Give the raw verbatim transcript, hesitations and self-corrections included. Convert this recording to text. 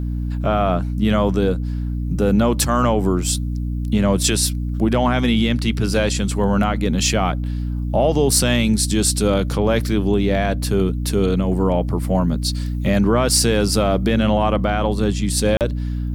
Uh, you know, the the no turnovers, you know, it's just we don't have any empty possessions where we're not getting a shot. All those things just uh, collectively add to, to an overall performance. And Russ has uh, been in a lot of battles, as you said.